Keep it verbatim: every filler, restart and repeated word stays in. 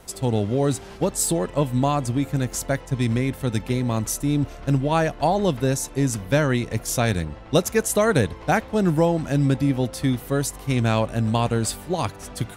Total Wars, what sort of mods we can expect to be made for the game on Steam, and why all of this is very exciting. Let's get started. Back when Rome and Medieval two first came out and modders flocked to